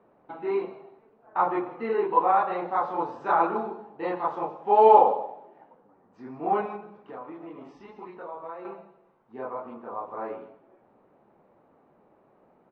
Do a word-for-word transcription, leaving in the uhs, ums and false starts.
avec télébras d'une façon jaloux, d'une façon forte. Du monde qui a vécu ici pour le travail, il a pas vu le travail.